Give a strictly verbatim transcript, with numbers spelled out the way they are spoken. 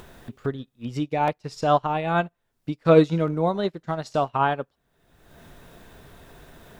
a pretty easy guy to sell high on because, you know, normally if you're trying to sell high on a